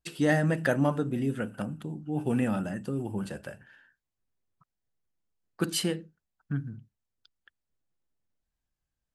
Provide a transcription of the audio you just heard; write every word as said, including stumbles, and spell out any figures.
किया है, मैं कर्मा पे बिलीव रखता हूँ, तो वो होने वाला है, तो वो हो जाता है कुछ। हम्म।